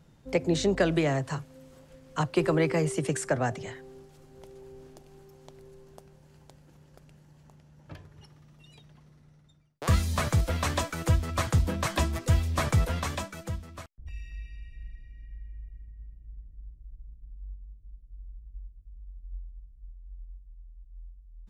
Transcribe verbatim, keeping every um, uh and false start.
Technician कल भी आया था, आपके कमरे का एसी फिक्स करवा दिया है।